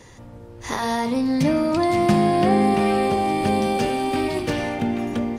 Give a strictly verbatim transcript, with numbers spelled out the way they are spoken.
hiding away.